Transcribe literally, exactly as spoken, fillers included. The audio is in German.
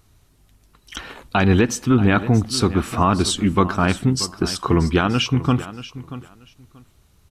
Eine letzte Bemerkung zur Gefahr des Übergreifens des kolumbianischen Konflikts.